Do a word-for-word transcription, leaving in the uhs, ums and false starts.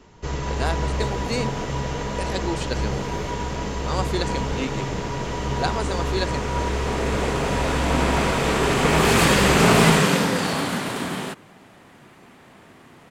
לדעת איך אתם עובדים, איך הגוף שלכם עובדים, מה מפעיל לכם טריגר, למה זה מפעיל לכם טריגר.